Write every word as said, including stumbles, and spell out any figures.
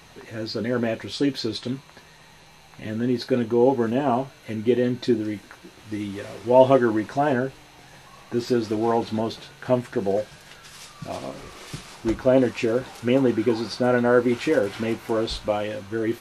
has an air mattress sleep system. And then he's going to go over now and get into the, the uh, wall hugger recliner. This is the world's most comfortable uh, recliner chair, mainly because it's not an R V chair. It's made for us by a very